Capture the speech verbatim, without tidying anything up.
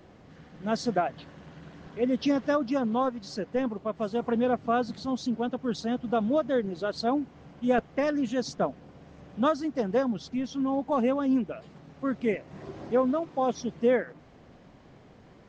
na cidade. Ele tinha até o dia nove de setembro para fazer a primeira fase, que são cinquenta por cento da modernização e a telegestão. Nós entendemos que isso não ocorreu ainda. Por quê? Eu não posso ter